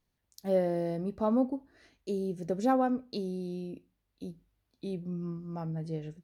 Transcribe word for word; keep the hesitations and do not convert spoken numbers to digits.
yy, mi pomógł i wydobrzałam i, i, i mam nadzieję, że